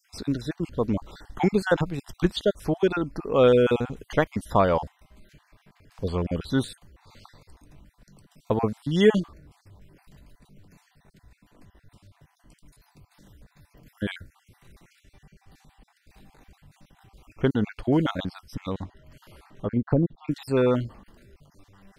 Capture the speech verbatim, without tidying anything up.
Das interessiert mich gerade mal. Dunkel gesagt habe ich jetzt Blitzschlag, Vorräte, äh, Dragonfire. Was auch immer das ist. Aber wie... Nee. Ich könnte eine Drohne einsetzen, aber... Aber wie kann ich diese...